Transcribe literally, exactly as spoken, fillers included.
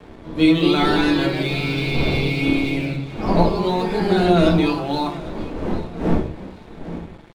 بالعالمين الرحمن الرحيم